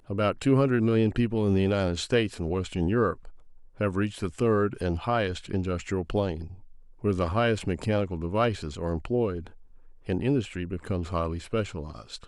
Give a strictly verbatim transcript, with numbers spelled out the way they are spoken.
About two hundred million people in the United States and Western Europe have reached the third and highest industrial plane, where the highest mechanical devices are employed and industry becomes highly specialized.